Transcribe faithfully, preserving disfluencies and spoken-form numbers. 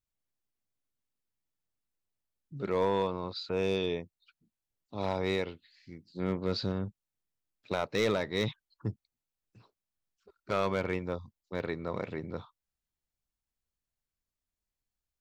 Bro, no sé. A ver, ¿qué qué me pasa? La tela, ¿qué? No, me rindo, me rindo, me rindo.